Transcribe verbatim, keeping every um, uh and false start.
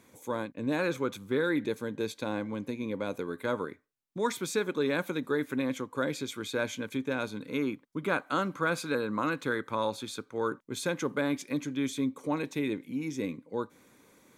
front, and that is what's very different this time when thinking about the recovery. More specifically, after the great financial crisis recession of two thousand eight, we got unprecedented monetary policy support with central banks introducing quantitative easing, or